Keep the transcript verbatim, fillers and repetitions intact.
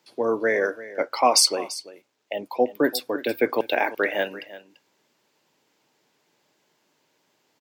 were rare but costly, and culprits were difficult to apprehend.